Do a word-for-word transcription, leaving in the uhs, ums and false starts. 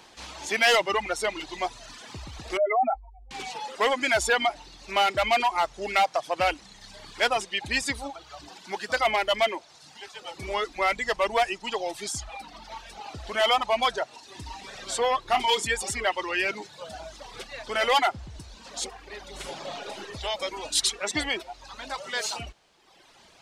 Sina hiyo barua mnasema mlituma. Tunaelewana? Kwa hivyo mimi nasema maandamano hakuna, tafadhali. Let us be peaceful. Mkitaka maandamano muandike barua ikuje kwa ofisi. Tunaelewana pamoja? So kama O C S sina barua yenu. Tunaelewana? So barua. Excuse me. Ameenda kuleta.